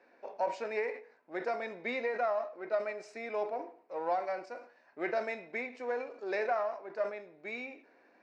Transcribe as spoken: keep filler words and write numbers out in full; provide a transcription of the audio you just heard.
Option A vitamin B లేదా vitamin C లోపం, wrong answer. Vitamin B twelve లేదా vitamin B